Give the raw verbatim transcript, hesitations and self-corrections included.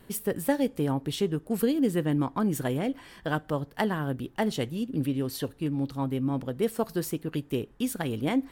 arrêtés a empêché de couvrir les événements en Israël, rapporte Al-Arabi Al-Jadid, une vidéo circule montrant des membres des forces de sécurité israéliennes